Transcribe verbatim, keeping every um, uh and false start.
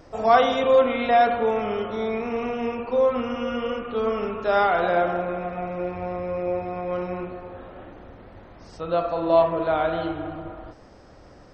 خير لكم إن كنتم تعلمون صدق الله العليم